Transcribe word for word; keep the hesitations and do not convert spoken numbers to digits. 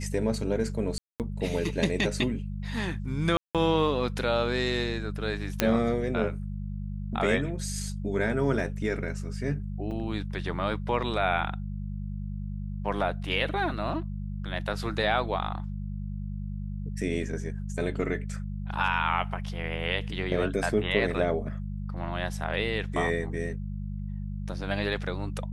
sistema solar es conocido como el planeta azul. No, otra vez, otra vez sistema Ah, solar. bueno, A ver, Venus, Urano o la Tierra, socio. uy, pues yo me voy por la, por la Tierra, ¿no? Planeta azul de agua. Sí, socio, está en lo correcto. Ah, para que vea que yo vivo en Planeta la azul por el Tierra. agua. ¿Cómo no voy a saber, Bien, papo? bien. Entonces venga, yo le pregunto.